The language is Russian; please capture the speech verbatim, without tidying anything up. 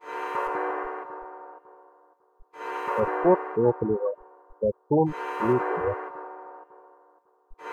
Расход топлива, подсон, литра.